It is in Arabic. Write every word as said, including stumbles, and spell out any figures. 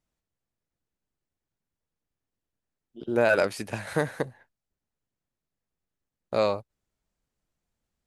لا لا مش ده. اه.